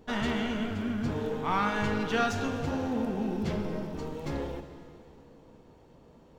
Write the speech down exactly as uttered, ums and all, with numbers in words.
I'm just a fool.